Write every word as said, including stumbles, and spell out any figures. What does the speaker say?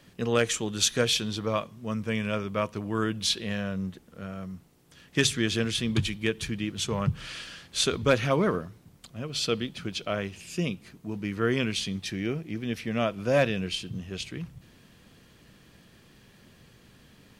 intellectual discussions about one thing and another, about the words, and um, history is interesting, but you get too deep and so on. So, but however, I have a subject which I think will be very interesting to you, even if you're not that interested in history.